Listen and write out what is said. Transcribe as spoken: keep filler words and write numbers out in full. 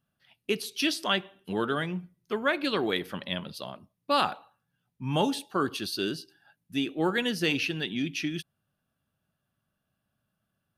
It's just like ordering the regular way from Amazon. But most purchases, the organization that you choose